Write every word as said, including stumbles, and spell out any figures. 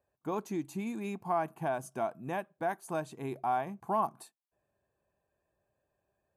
Go to tuepodcast.net backslash AI prompt.